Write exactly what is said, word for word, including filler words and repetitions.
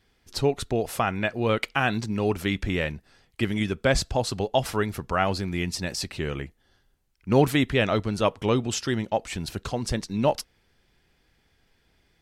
TalkSport Fan Network and NordVPN, giving you the best possible offering for browsing the internet securely. NordVPN opens up global streaming options for content not